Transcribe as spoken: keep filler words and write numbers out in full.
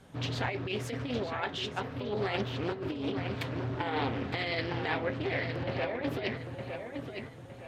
So I basically watched a full-length movie, um, and now we're here. And the door is like